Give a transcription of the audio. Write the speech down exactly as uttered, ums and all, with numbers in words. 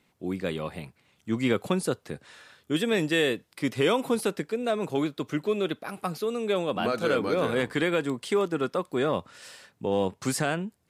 오 위가 여행, 육 위가 콘서트. 요즘엔 이제 그 대형 콘서트 끝나면 거기서 또 불꽃놀이 빵빵 쏘는 경우가 많더라고요. 맞아요, 맞아요. 예, 그래가지고 키워드로 떴고요. 뭐 부산,